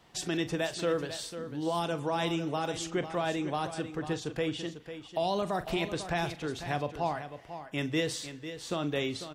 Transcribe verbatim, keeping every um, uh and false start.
into that service. A lot of writing, a lot of script writing, lots of participation. All of our campus pastors have a part in this Sunday's